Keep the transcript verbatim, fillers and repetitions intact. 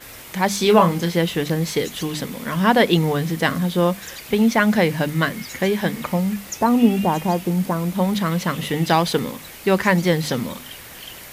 他希望这些学生写出什么，然后他的引文是这样，他说冰箱可以很满，可以很空，当你打开冰箱，通常想寻找什么，又看见什么。